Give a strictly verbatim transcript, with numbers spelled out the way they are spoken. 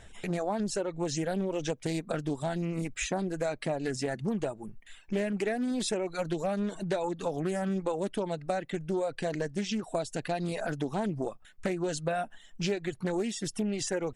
نێوان سەرۆکوەزیران و ڕەجەب تەیب ئەردوغان پیشان دەدا کە لە زیادبووندا بوون. لە هەنگرانی سەرۆک ئەردوغان داود ئۆغڵویان بەوە تۆمەتبار کردووە کە لە دژی خواستەکانی ئەردوغان بووە پەیوەست بە جێگرتنەوەی سیستمی سەرۆک